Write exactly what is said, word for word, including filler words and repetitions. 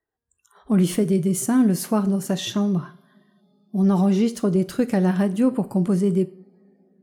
On lui fait des dessins le soir dans sa chambre. On enregistre des trucs à la radio pour composer des